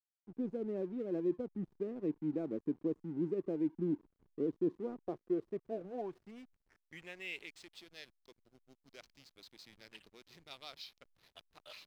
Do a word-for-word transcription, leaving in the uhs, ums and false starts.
quelques années à venir, elle n'avait pas pu se faire. Et puis là, bah, cette fois-ci, vous êtes avec nous euh, ce soir parce que c'est pour vous aussi une année exceptionnelle, comme pour beaucoup d'artistes, parce que c'est une année de redémarrage